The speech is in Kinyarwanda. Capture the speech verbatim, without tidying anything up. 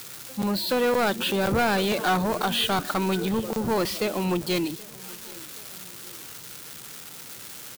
umusore wacu yabaye aho ashaka mu gihugu hose umugeni